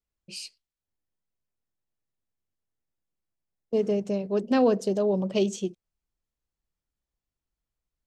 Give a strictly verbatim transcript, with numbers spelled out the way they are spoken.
是，对对对，我那我觉得我们可以一起